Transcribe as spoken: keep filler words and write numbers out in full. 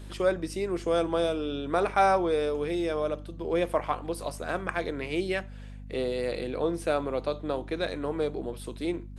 شويه البسين وشويه الميه المالحه وهي ولا بتطبخ وهي فرحانه. بص اصل اهم حاجه ان هي الانثى مراتاتنا وكده ان هم يبقوا مبسوطين